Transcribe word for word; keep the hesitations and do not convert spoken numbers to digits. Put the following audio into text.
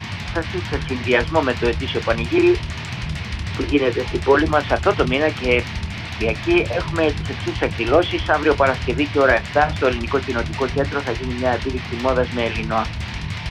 θα σε συνδυασμό με το ετήσιο πανηγύρι που γίνεται στην πόλη μας αυτό το μήνα και Κυριακή έχουμε τις εξής εκδηλώσεις. Αύριο Παρασκευή και ώρα επτά στο Ελληνικό Κοινοτικό Κέντρο θα γίνει μια επίδειξη μόδας με Ελληνό